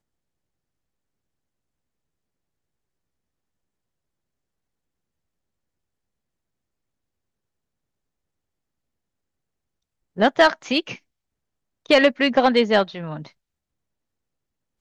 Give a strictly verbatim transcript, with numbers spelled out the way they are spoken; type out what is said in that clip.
L'Antarctique, qui est le plus grand désert du monde.